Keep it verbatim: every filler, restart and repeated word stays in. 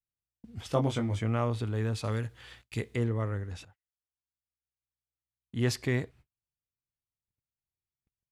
Estamos emocionados de la idea de saber que Él va a regresar. Y es que